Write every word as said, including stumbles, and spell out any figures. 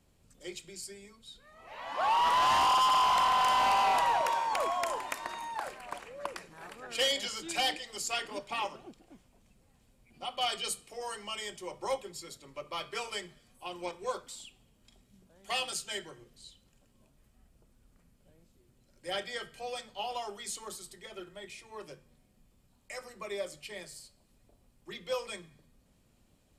H B C Us? Change is attacking the cycle of poverty. Not by just pouring money into a broken system, but by building on what works. Promise neighborhoods. The idea of pulling all our resources together to make sure that everybody has a chance. Rebuilding